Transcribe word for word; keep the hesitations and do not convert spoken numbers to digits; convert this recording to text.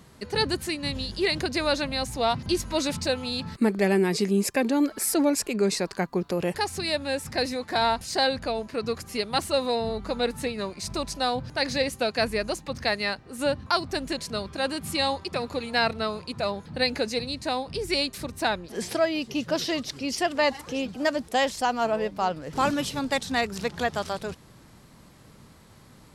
tradycyjnymi i rękodzieła rzemiosła, i spożywczymi. Magdalena Zielińska-John z Suwalskiego Ośrodka Kultury. Kasujemy z Kaziuka wszelką produkcję masową, komercyjną i sztuczną, także jest to okazja do spotkania z autentyczną tradycją, i tą kulinarną, i tą rękodzielniczą, i z jej twórcami. Stroiki, koszyczki, serwetki, i nawet też sama robię palmy. Palmy świąteczne jak zwykle to to. to